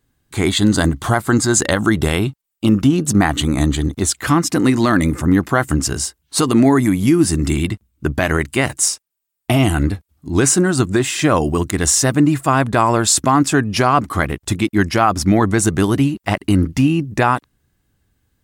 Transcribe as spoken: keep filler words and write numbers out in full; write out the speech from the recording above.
locations, and preferences every day? Indeed's matching engine is constantly learning from your preferences, so the more you use Indeed, the better it gets. And listeners of this show will get a seventy-five dollars sponsored job credit to get your jobs more visibility at Indeed dot com.